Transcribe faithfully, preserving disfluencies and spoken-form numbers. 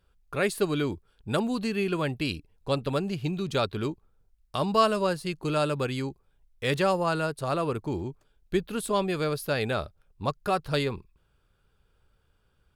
క్రైస్తవులు, నంబూదిరీల వంటి కొంతమంది హిందూ జాతులు, అంబాలవాసి కులాలు మరియు ఎజావాలు చాలావరకు పితృస్వామ్య వ్యవస్థ అయిన మక్కాథయం.